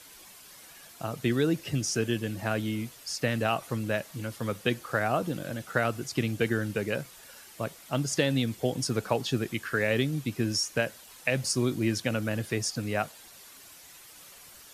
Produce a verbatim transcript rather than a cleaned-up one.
Uh, be really considered in how you stand out from that, you know, from a big crowd and, and a crowd that's getting bigger and bigger. Like, understand the importance of the culture that you're creating, because that absolutely is going to manifest in the out